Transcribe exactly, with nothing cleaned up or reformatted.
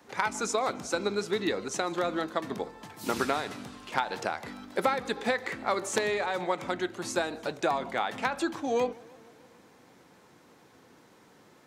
Pass this on, send them this video, this sounds rather uncomfortable. Number nine, cat attack. If I have to pick, I would say I'm one hundred percent a dog guy. Cats are cool.